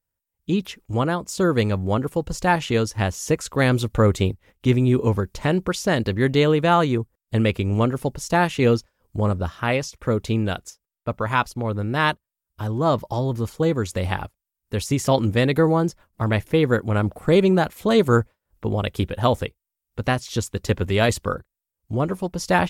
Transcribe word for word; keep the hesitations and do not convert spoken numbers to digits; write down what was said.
Each one-ounce serving of wonderful pistachios has six grams of protein, giving you over ten percent of your daily value and making wonderful pistachios one of the highest protein nuts. But perhaps more than that, I love all of the flavors they have. Their sea salt and vinegar ones are my favorite when I'm craving that flavor but want to keep it healthy. But that's just the tip of the iceberg. Wonderful Pistachios